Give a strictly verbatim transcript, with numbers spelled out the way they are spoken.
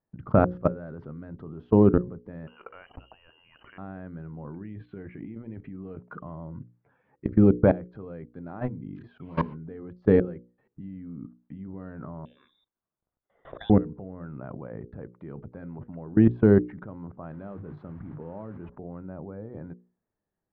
classify that as a mental disorder, but then time and more research, or even if you look um if you look back to like the nineties when they would say like you you weren't um weren't born that way type deal, but then with more research you come and find out that some people are just born that way, and